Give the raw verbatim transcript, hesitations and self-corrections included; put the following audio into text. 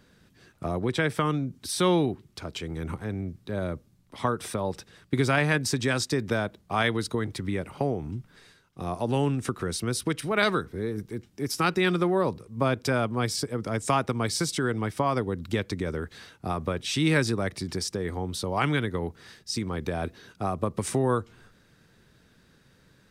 uh, which I found so touching and, and uh, heartfelt, because I had suggested that I was going to be at home uh, alone for Christmas, which whatever, it, it, it's not the end of the world. But uh, my I thought that my sister and my father would get together, uh, but she has elected to stay home, so I'm going to go see my dad. Uh, but before